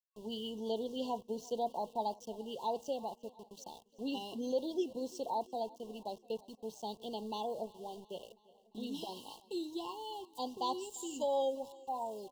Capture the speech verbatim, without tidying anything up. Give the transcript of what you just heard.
we literally have boosted up our productivity, I would say about fifty percent. We've uh, literally boosted our productivity by fifty percent in a matter of one day. We've yes, done that. Yes, and crazy. That's so hard